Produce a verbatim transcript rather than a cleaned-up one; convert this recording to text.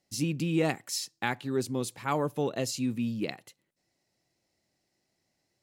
Z D X, Acura's most powerful S U V yet.